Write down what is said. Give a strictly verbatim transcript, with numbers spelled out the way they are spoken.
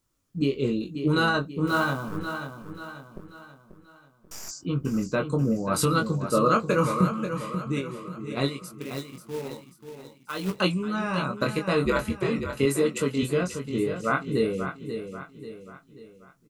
y el, una, una, una, una, una, implementar como hacer una computadora, pero, pero de, de AliExpress. Hay, hay una tarjeta gráfica que es de ocho gigas de RAM, de, de, de,